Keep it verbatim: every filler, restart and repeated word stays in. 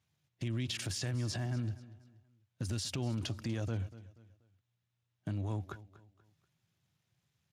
He reached for Samuel's hand as the storm took the other, and woke.